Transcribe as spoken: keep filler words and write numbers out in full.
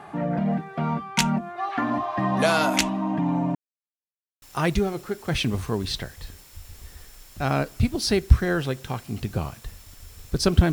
Love. I do have a quick question before we start. Uh, people say prayer is like talking to God, but sometimes